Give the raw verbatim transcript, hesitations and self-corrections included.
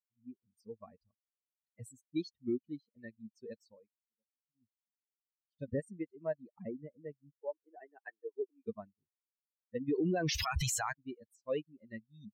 Energie und so weiter. Es ist nicht möglich, Energie zu erzeugen. Stattdessen wird immer die eine Energieform in eine andere umgewandelt. Wenn wir umgangssprachlich sagen, wir erzeugen Energie,